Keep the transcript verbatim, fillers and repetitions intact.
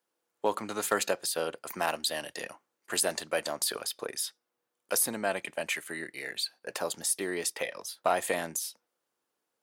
Welcome to the first episode of Madame Xanadu, presented by Don't Sue Us, Please. A cinematic adventure for your ears that tells mysterious tales by fans